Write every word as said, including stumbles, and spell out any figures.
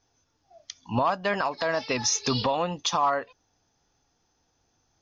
Modern alternatives to bone char